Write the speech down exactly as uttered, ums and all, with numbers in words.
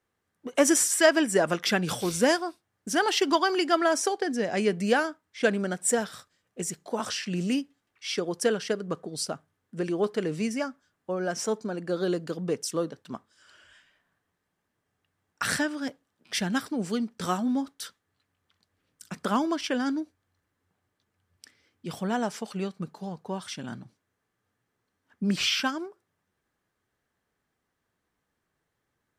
איזה סבל זה, אבל כשאני חוזר, זה מה שגורם לי גם לעשות את זה, הידיעה שאני מנצח איזה כוח שלילי שרוצה לשבת בקורסה, ולראות טלוויזיה, או לעשות מה לגרה לגרבץ, לא יודעת מה. החבר'ה, כשאנחנו עוברים טראומות, הטראומה שלנו יכולה להפוך להיות מקור הכוח שלנו. משם